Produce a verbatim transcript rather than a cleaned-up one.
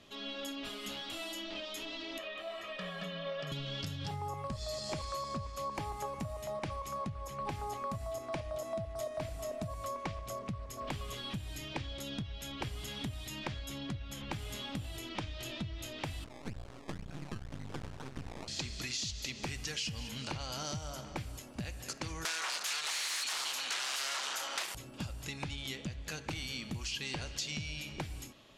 বৃষ্টি ভেজা সন্ধ্যা এক তোড়া হাতে নিয়ে একাকী বসে আছি।